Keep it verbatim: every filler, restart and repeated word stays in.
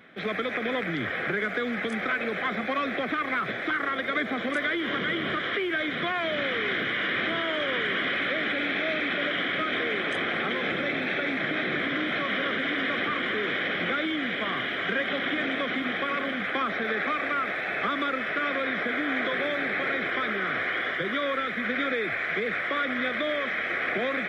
La pelota Molovny, regatea un contrario, pasa por alto a Zarra, Zarra de cabeza sobre Gainza, Gainza tira y gol. ¡Gol! Es el gol del empate a los treinta y siete minutos de la segunda parte. Gainza, recogiendo sin parar un pase de Zarra, ha marcado el segundo gol para España. Señoras y señores, España dos por